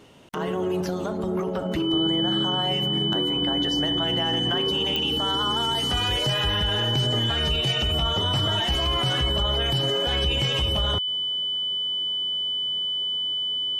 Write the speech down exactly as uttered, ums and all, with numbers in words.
I don't mean to lump a group of people in a hive. I think I just met my dad in nineteen eighty-five. My dad, nineteen eighty-five. My father, nineteen eighty-five.